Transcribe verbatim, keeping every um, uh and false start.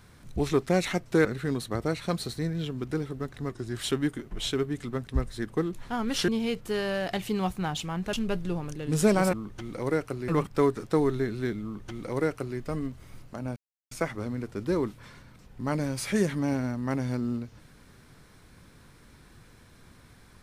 وصلوا اثناش حتى ألفين وسبعطاش، خمس سنين ينجم بدلها في البنك المركزي في الشبابيك الشبابيك البنك المركزي الكل. اه مش نهايه ألفين واثناش معناتها نبدلوهم. مازال على الاوراق اللي الوقت تو, تو اللي الاوراق اللي تم معناها سحبها من التداول معناها صحيح ما معناها